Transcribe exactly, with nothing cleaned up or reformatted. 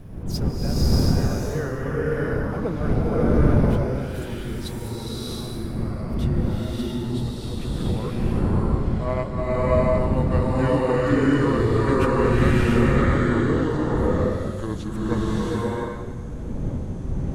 So that's here. I've been learning more